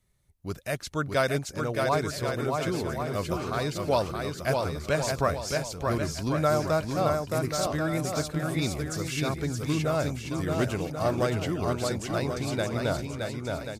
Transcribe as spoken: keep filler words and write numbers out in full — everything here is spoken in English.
With expert With guidance expert and a wide assortment of jewelry of the highest quality at the best price. Go to Blue Nile dot com and experience the convenience of shopping Blue Nile, the original online jeweler since nineteen ninety-nine.